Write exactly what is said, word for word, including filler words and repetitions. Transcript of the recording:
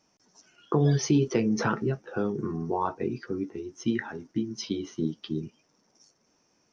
公司政策一向唔話俾佢地知係邊次事件